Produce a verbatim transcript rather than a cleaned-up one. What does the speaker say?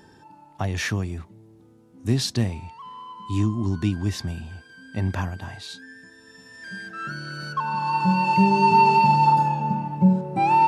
I assure you, this day you will be with me in paradise.